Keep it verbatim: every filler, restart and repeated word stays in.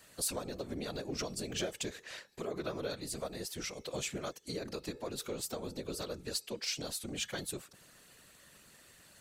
finansowania do wymiany urządzeń grzewczych. Program realizowany jest już od ośmiu lat i jak do tej pory skorzystało z niego zaledwie sto trzynastu mieszkańców